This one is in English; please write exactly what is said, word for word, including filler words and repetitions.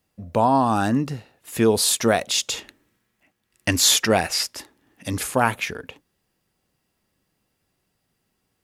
bond feels stretched and stressed and fractured.